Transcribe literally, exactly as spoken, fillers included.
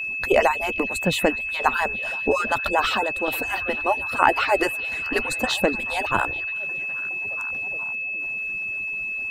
تلقي العلاج بمستشفى البنية العام ونقل حالة وفاة من موقع الحادث لمستشفى البنية العام.